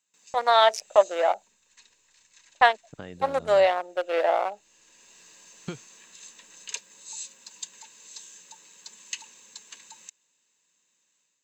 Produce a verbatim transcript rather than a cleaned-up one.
Sana aşık oluyor. Kanka onu da Hayda. uyandırıyor.